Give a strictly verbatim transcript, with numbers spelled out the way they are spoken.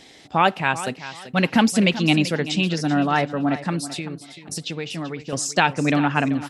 podcast, like when it comes to making any sort of changes in our life, or when it comes to a situation where we feel stuck and we don't know how to move